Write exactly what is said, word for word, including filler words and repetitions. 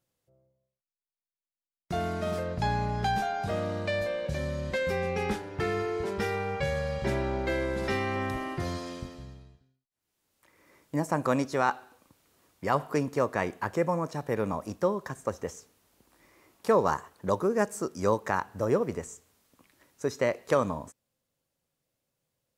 皆さんこんにちは。八尾福音教会あけぼのチャペルの伊藤勝利です。今日はろくがつようか土曜日です。そして今日の